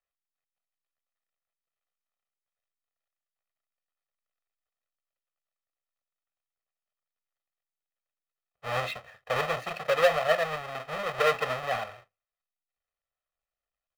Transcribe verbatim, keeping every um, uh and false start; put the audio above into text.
ماشي. طب أنتِ مسكتِ طريقة معينة من الاتنين وابدئي كلميني عنها.